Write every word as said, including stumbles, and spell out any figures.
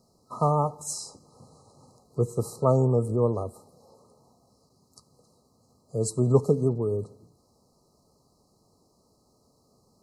hearts with the flame of your love. As we look at your word,